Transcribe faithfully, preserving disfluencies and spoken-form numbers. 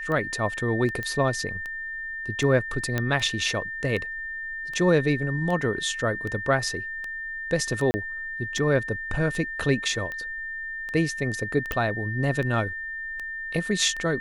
straight after a week of slicing, the joy of putting a mashie shot dead, the joy of even a moderate stroke with a brassy. Best of all, the joy of the perfect cleek shot. These things the good player will never know. Every stroke